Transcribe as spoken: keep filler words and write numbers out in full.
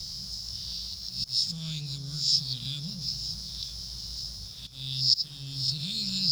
destroying the works of the devil. And so today, let's